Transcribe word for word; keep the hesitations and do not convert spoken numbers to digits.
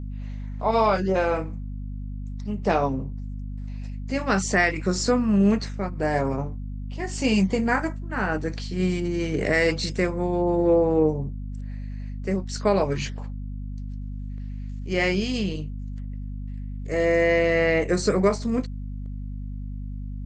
Olha, então, tem uma série que eu sou muito fã dela, que assim, tem nada com nada, que é de terror, terror psicológico. E aí, é, eu, sou- eu gosto muito